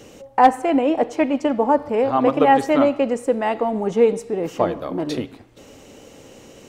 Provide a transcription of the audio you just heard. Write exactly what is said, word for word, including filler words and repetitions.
ऐसे नहीं, अच्छे टीचर बहुत थे, हाँ, लेकिन मतलब ऐसे नहीं कि जिससे मैं कहूँ मुझे इंस्पिरेशन मिले। ठीक है।